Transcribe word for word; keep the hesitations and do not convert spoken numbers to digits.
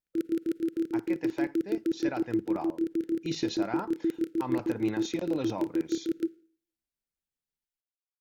Aquest efecte serà temporal i cessarà amb la terminació de les obres.